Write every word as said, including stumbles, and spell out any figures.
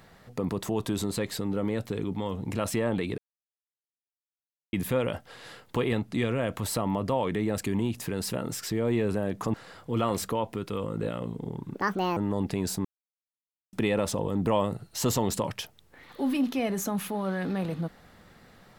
På tvåtusensexhundra meter glaciären ligger tidföre. På en, göra det här på samma dag, det är ganska unikt för en svensk. Så jag ger det här och landskapet och det och någonting som inspireras av en bra säsongstart. Och vilka är det som får möjlighet att